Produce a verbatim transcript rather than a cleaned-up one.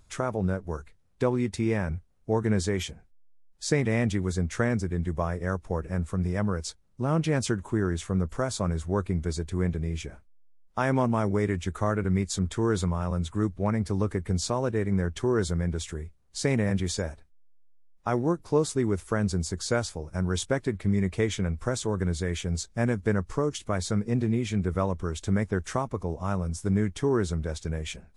Travel Network, W T N, organization. Saint Angie was in transit in Dubai Airport and from the Emirates. Lounge answered queries from the press on his working visit to Indonesia. I am on my way to Jakarta to meet some tourism islands group wanting to look at consolidating their tourism industry, Saint Angie said. I work closely with friends in successful and respected communication and press organizations and have been approached by some Indonesian developers to make their tropical islands the new tourism destination.